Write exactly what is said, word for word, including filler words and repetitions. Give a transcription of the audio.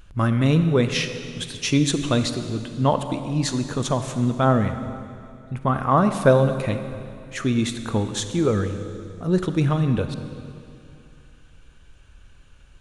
My main wish was to choose a place that would not be easily cut off from the barrier, and my eye fell on a cape which we used to call the Skewery, a little behind us.